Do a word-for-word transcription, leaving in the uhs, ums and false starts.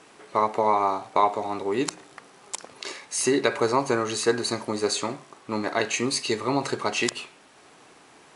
par rapport à, par rapport à Android, c'est la présence d'un logiciel de synchronisation nommé iTunes qui est vraiment très pratique.